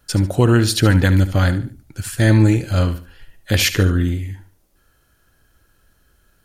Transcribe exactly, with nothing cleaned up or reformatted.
some quarters to indemnify the family of Eshkeri.